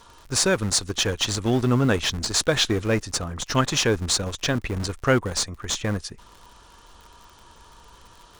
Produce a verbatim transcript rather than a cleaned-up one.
The servants of the churches of all denominations, especially of later times, try to show themselves champions of progress in Christianity.